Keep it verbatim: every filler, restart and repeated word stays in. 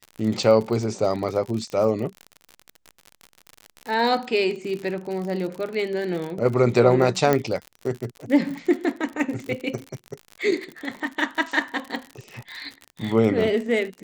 hinchado pues estaba más ajustado, ¿no? Ah, ok, sí, pero como salió corriendo, no, De pronto era una supongo. chancla. Sí. Bueno, Puede ser.